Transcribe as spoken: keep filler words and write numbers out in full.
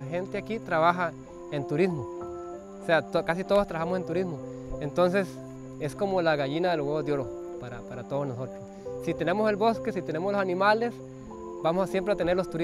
La gente aquí trabaja en turismo, o sea, to, casi todos trabajamos en turismo, entonces es como la gallina de los huevos de oro para, para todos nosotros. Si tenemos el bosque, si tenemos los animales, vamos siempre a tener los turistas.